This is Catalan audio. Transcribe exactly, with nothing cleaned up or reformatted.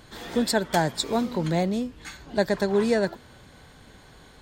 concertats o en conveni, la categoria de